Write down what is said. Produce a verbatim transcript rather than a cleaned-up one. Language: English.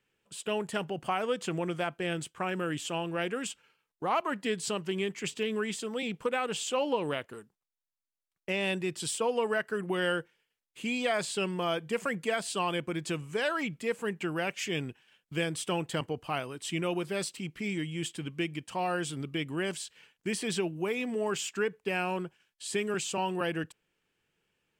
Stone Temple Pilots and one of that band's primary songwriters. Robert did something interesting recently. He put out a solo record. And it's a solo record where he has some uh, different guests on it, but it's a very different direction than Stone Temple Pilots. You know, with S T P, you're used to the big guitars and the big riffs. This is a way more stripped down singer-songwriter.